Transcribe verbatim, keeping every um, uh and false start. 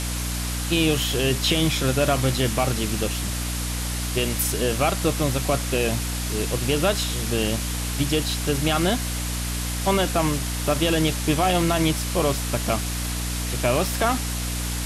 i już cień shreddera będzie bardziej widoczny. Więc warto tą zakładkę odwiedzać, żeby widzieć te zmiany. One tam za wiele nie wpływają na nic, po prostu taka ciekawostka.